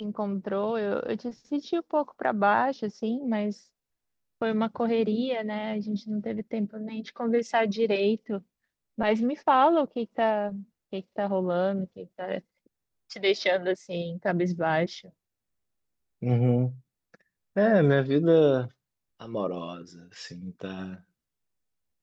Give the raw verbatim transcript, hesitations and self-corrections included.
encontrou. Eu, eu te senti um pouco para baixo, assim, mas foi uma correria, né? A gente não teve tempo nem de conversar direito. Mas me fala o que que tá, o que que tá rolando, o que que tá te deixando assim, cabisbaixo. Uhum. É, minha vida amorosa, assim, tá,